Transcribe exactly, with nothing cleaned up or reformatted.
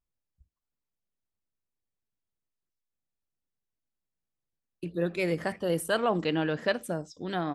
¿Y pero qué, dejaste de serlo aunque no lo ejerzas? Uno